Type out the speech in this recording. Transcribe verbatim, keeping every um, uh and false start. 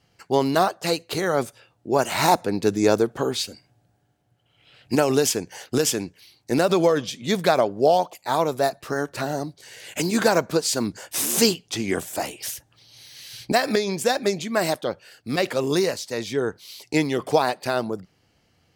will not take care of what happened to the other person. No, listen, listen. In other words, you've got to walk out of that prayer time and you got to put some feet to your faith. That means, that means you may have to make a list as you're in your quiet time with God.